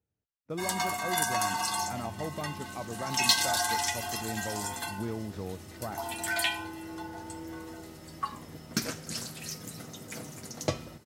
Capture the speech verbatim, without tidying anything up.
The London Overground, and a whole bunch of other random stuff that possibly involves wheels or tracks.